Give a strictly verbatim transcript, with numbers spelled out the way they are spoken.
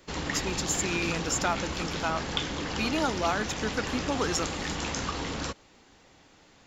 To me to see and to stop and think about. Beating a large group of people is a